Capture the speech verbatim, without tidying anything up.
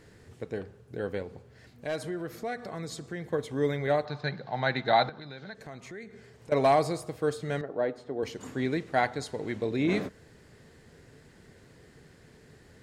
but they're, they're available. As we reflect on the Supreme Court's ruling, we ought to thank Almighty God that we live in a country that allows us the First Amendment rights to worship freely, practice what we believe,